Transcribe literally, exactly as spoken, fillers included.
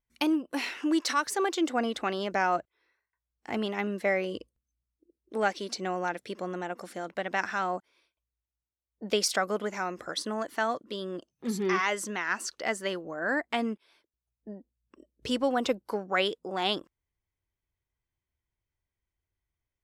And we talked so much in twenty twenty about, I mean, I'm very lucky to know a lot of people in the medical field, but about how they struggled with how impersonal it felt being mm-hmm. as masked as they were. And people went to great lengths